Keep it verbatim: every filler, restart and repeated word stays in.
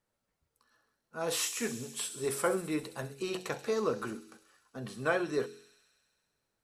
As students they founded an a cappella group and now they are